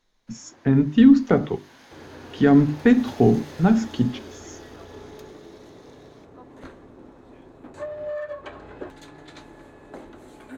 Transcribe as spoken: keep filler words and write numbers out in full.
En tiu stato, kiam Petro naskiĝis.